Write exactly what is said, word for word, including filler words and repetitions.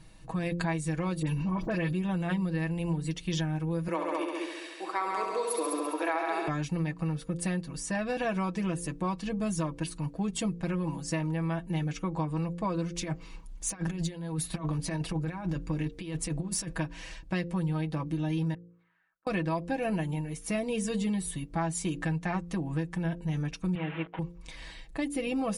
koje je Kaiser rođen, opera je bila najmoderniji muzički žanr u Evropi. U Hamburgu, slobodnom gradu i važnom ekonomskom centru severa, rodila se potreba za operskom kućom, prvom u zemljama nemačkog govornog područja. Sagrađena je u strogom centru grada, pored pijace gusaka, pa je po njoj dobila ime. Pored opera, na njenoj sceni izvođene su i pasije i kantate uvek na nemačkom jeziku. Kaiser imao